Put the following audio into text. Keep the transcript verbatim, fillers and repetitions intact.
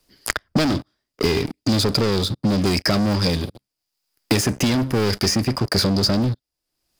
Bueno, eh, nosotros nos dedicamos el, ese tiempo específico que son dos años